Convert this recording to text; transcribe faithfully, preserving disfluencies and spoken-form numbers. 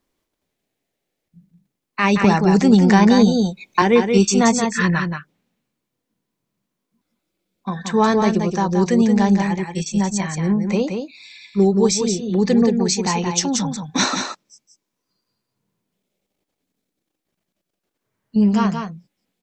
아이고야, 모든 인간이 나를 배신하지 않아. 어, 좋아한다기보다 모든 인간이 나를 배신하지 않은데 로봇이, 모든 로봇이 나에게 충성. 인간,